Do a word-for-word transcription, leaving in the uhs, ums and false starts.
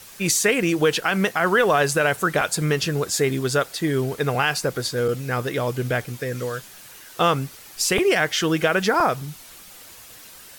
see Sadie, which I, I realized that I forgot to mention what Sadie was up to in the last episode, now that y'all have been back in Thandor. Um, Sadie actually got a job.